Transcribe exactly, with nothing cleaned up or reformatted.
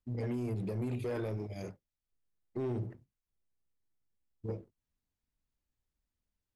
جميل جميل فعلا. امم